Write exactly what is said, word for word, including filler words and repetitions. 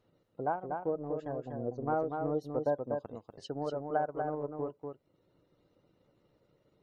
پلار کور نه وشاله زما نو سپدات نخوري چې مور پلار به نو کور